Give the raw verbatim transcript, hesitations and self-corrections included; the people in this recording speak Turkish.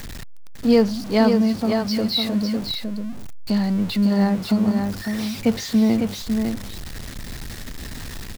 Yaz, yazmaya falan Yaz, çalışıyordum. çalışıyordum. Yani cümleler, cümleler falan. Hepsini, hepsini